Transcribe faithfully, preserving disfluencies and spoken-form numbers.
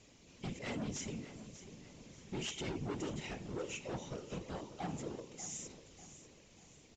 If anything, wish they wouldn't have rushed or hurt about envelopes.